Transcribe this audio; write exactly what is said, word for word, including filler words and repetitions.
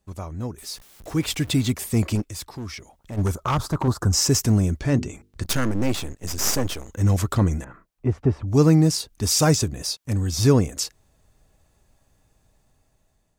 without notice. Quick strategic thinking is crucial, and with obstacles consistently impending, determination is essential in overcoming them. It's this willingness, decisiveness, and resilience